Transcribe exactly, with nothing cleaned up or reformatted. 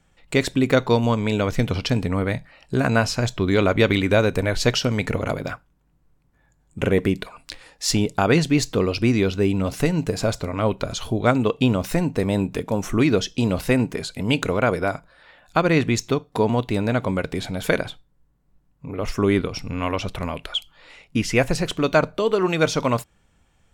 que explica cómo en mil novecientos ochenta y nueve la NASA estudió la viabilidad de tener sexo en microgravedad. Repito, si habéis visto los vídeos de inocentes astronautas jugando inocentemente con fluidos inocentes en microgravedad, habréis visto cómo tienden a convertirse en esferas. Los fluidos, no los astronautas. Y si haces explotar todo el universo conocido